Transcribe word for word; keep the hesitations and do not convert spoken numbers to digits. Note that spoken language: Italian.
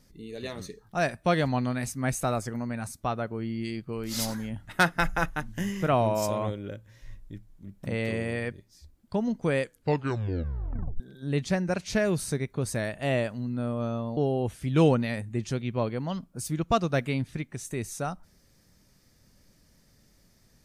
In italiano sì. Vabbè, Pokémon non è mai stata secondo me una spada con i nomi. Però non sono il, il, il eh, comunque Pokémon Legend Arceus che cos'è? È un uh, filone dei giochi Pokémon sviluppato da Game Freak stessa,